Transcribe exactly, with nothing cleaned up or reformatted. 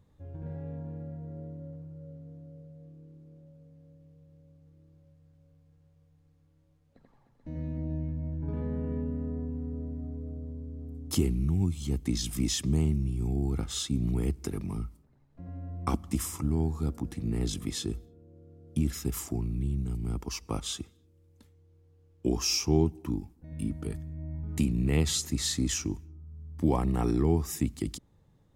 Κι ενώ για τη σβησμένη όρασή μου έτρεμα, απ' τη φλόγα που την έσβησε ήρθε φωνή να με αποσπάσει. «Ωσότου», είπε, «την αίσθησή σου που αναλώθηκε